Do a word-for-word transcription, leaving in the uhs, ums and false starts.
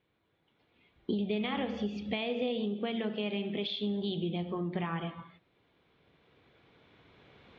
Il denaro si spese in quello che era imprescindibile comprare.